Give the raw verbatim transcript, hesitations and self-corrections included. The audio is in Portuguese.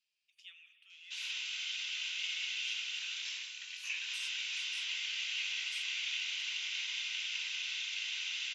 Enfim, é muito isso. E gincana, piscina de ciências. Eu, pessoalmente,